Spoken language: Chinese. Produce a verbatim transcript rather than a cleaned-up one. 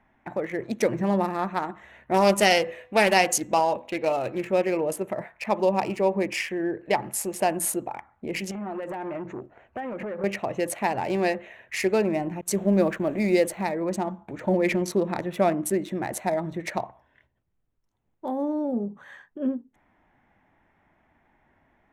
或者是一整箱的娃哈哈，然后再外带几包这个你说这个螺蛳粉儿，差不多的话一周会吃两次三次吧，也是经常在家里面煮。但有时候也会炒一些菜啦，因为十个里面它几乎没有什么绿叶菜，如果想补充维生素的话，就需要你自己去买菜然后去炒。哦，嗯，